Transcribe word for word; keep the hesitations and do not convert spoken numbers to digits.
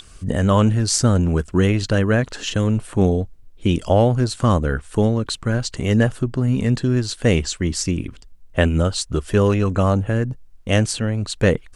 And on his Son with rays direct shone full, he all his Father full expressed ineffably into his face received, and thus the filial Godhead answering spake,